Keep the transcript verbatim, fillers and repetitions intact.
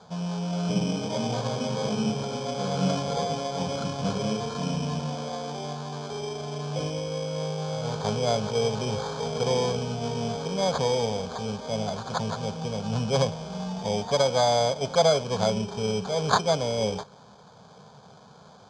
강의하기를 그런 끝나서 지금 일단은 아직도 정신이 없긴 없는데 어, 옷 갈아가 옷 갈아입으러 간 그 짧은 시간에